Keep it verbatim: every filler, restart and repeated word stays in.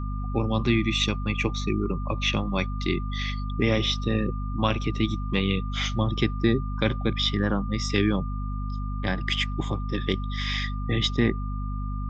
ormanda yürüyüş yapmayı çok seviyorum. Akşam vakti veya işte markete gitmeyi, markette garip garip şeyler almayı seviyorum. Yani küçük ufak tefek. Veya işte